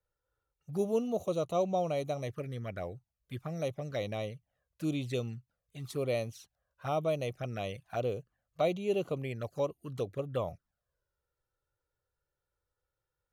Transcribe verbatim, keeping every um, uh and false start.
गुबुन मख'जाथाव मावनाय-दांनायफोरनि मादाव बिफां-लाइफां गायनाय, टुरिज्म, इन्सुरेन्स, हा बायनाय-फाननाय आरो बायदि रोखोमनि नखर उद्यगफोर दं।